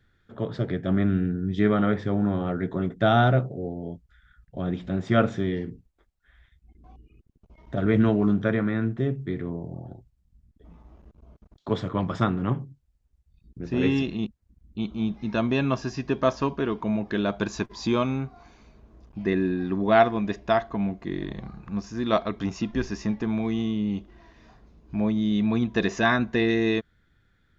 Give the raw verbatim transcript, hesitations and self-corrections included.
cosas que también llevan a veces a uno a reconectar o, o a distanciarse, tal vez no voluntariamente, pero cosas que van pasando, ¿no? Me parece. Sí, y, y, y- y también no sé si te pasó, pero como que la percepción del lugar donde estás, como que, no sé si lo- al principio se siente muy, muy, muy interesante,